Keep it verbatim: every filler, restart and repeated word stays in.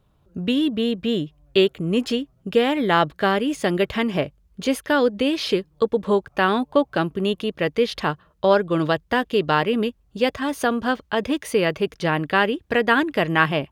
B B B एक निजी, गैर लाभकारी संगठन है जिसका उद्देश्य उपभोक्ताओं को कंपनी की प्रतिष्ठा और गुणवत्ता के बारे में यथासंभव अधिक से अधिक जानकारी प्रदान करना है।